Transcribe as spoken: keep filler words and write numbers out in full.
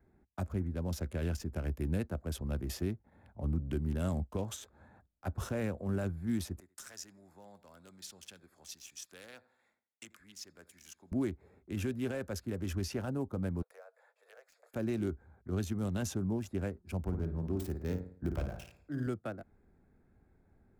Après, évidemment, sa carrière s'est arrêtée net après son A V C, en août deux mille un, en Corse. Après, on l'a vu, c'était très émouvant dans Un homme et son chien de Francis Huster. Et puis, il s'est battu jusqu'au bout. Et, et je dirais, parce qu'il avait joué Cyrano quand même au théâtre, je dirais qu'il fallait le, le résumer en un seul mot, je dirais, Jean-Paul Belmondo, c'était le panache. Le panache.